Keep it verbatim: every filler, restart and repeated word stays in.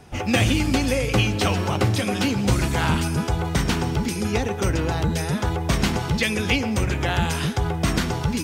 नहीं मिले जवाब जंगली मुर्गा पियर गोड़ वाला जंगली मुर्गा।